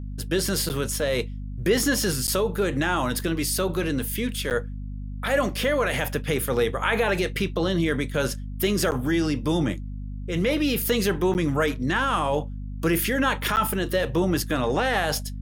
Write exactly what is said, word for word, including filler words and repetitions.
businesses would say, business is so good now and it's going to be so good in the future. I don't care what I have to pay for labor. I got to get people in here because things are really booming. And maybe if things are booming right now, but if you're not confident that boom is going to last,